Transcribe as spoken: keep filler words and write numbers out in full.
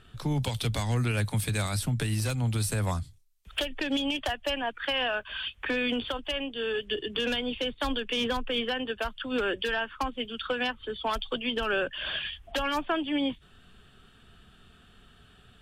Porte-parole de la Confédération paysanne en Deux-Sèvres. Quelques minutes à peine après euh, qu'une centaine de, de, de manifestants, de paysans, paysannes de partout euh, de la France et d'outre-mer se sont introduits dans le dans l'enceinte du ministère.